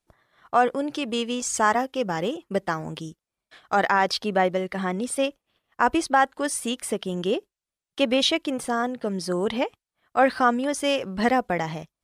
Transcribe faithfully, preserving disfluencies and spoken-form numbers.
اور ان کی بیوی سارہ کے بارے بتاؤں گی۔ اور آج کی بائبل کہانی سے آپ اس بات کو سیکھ سکیں گے کہ بے شک انسان کمزور ہے اور خامیوں سے بھرا پڑا ہے،